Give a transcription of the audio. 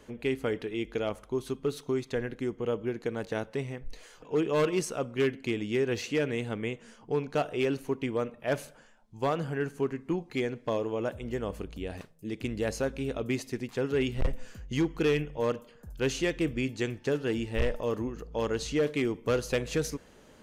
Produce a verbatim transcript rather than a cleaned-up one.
MKI fighter aircraft को super Sukhoi standard के ऊपर अपग्रेड करना चाहते हैं और इस अपग्रेड के लिए रशिया ने हमें उनका A L forty one F one forty two के एन पावर वाला इंजन ऑफर किया है। लेकिन जैसा कि अभी स्थिति चल रही है, यूक्रेन और रशिया के बीच जंग चल रही है और और रशिया के ऊपर सैंक्शंस